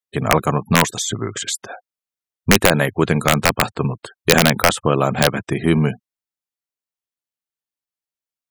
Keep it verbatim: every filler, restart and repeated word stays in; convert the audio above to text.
alkanut nousta syvyyksistä. Mitään ei kuitenkaan tapahtunut, ja hänen kasvoillaan häivähti hymy.